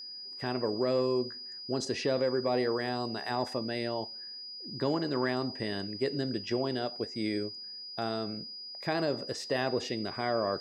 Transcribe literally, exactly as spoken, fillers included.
kind of a rogue, wants to shove everybody around, the alpha male, going in the round pen, getting them to join up with you, um, kind of establishing the hierarchy.